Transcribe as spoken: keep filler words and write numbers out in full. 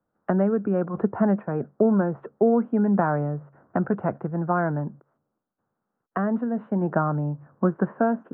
and they would be able to penetrate almost all human barriers and protective environments. Angela Shinigami was the first